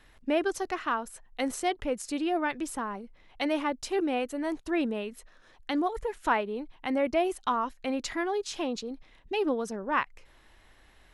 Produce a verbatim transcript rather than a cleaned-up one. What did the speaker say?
Mabel took a house, and Sid paid studio rent beside, and they had two maids and then three maids, and what with their fighting, and their days off, and eternally changing, Mabel was a wreck.